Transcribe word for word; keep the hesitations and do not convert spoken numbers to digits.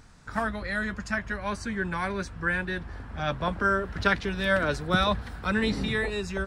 Cargo area protector, also your Nautilus branded uh, bumper protector there as well. Underneath here is your